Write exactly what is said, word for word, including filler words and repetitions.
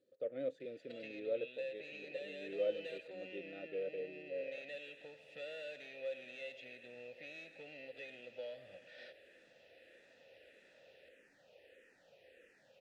Los torneos siguen siendo individuales porque es un deporte individual, entonces no tiene nada que ver el... Eh...